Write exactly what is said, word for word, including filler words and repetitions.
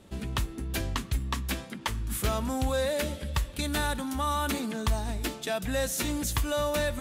From awake in the morning light, your blessings flow every